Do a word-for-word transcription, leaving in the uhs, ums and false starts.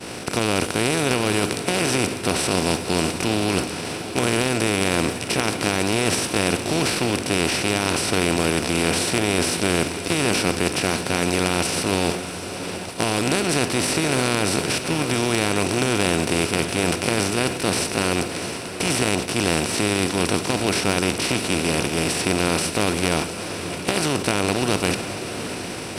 Kalarka Imre vagyok, ez itt a szavakon túl. Mai vendégem Csákányi Eszter, Kossuth és Jászai Mari díjas színésznő, édesapja Csákányi László. A Nemzeti Színház stúdiójának növendékeként kezdett, aztán tizenkilenc évig volt a Kaposvári Csiki Gergely Színház tagja. Ezután a Budapest